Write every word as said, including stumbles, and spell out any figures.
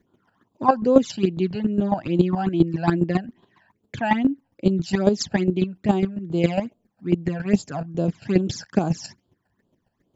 Although she didn't know anyone in London, Tran enjoyed spending time there with the rest of the film's cast.